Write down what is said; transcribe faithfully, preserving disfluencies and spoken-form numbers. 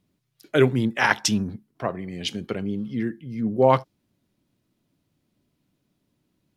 I don't mean acting property management, but I mean, you you walk